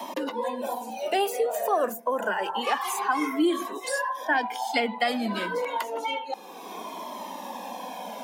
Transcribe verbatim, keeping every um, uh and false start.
Beth yw'r ffordd orau i atal virws rhag lledaenu?